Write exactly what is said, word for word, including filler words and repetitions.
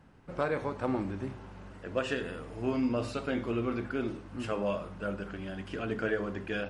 پاره خود تمام دیدی؟ باشه هون مصرف این کلبر دکل شوا در دکن یعنی کی آلی کاری و دکه